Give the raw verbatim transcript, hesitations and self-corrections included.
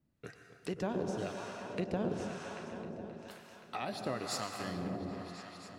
It does. Yeah. It does. I started something